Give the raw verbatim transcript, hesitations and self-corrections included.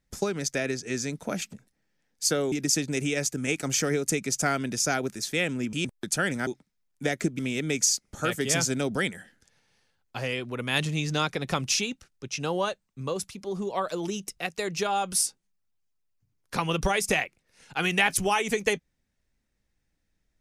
employment status is in question. So the decision that he has to make, I'm sure he'll take his time and decide with his family. He's returning. I, that could be me. It makes perfect sense. Yeah. A no-brainer. I would imagine he's not going to come cheap, but you know what? Most people who are elite at their jobs come with a price tag. I mean, that's why you think they